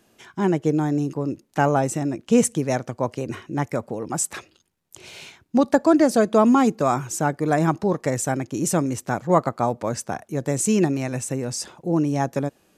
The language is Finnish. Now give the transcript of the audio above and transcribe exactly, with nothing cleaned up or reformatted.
Ainakin noin niin kuin tällaisen keskivertokokin näkökulmasta. Mutta kondensoitua maitoa saa kyllä ihan purkeissa ainakin isommista ruokakaupoista, joten siinä mielessä, jos uunijäätelö